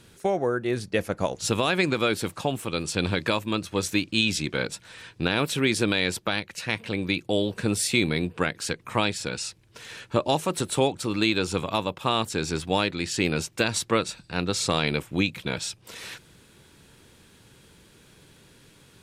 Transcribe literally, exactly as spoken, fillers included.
forward is difficult. Surviving the vote of confidence in her government was the easy bit. Now Theresa May is back tackling the all-consuming Brexit crisis. Her offer to talk to the leaders of other parties is widely seen as desperate and a sign of weakness.